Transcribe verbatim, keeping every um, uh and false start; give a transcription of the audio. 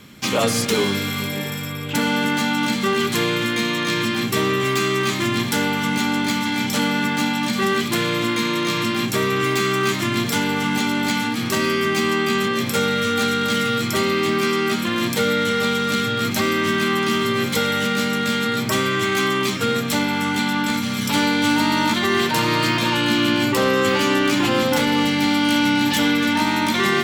Just do.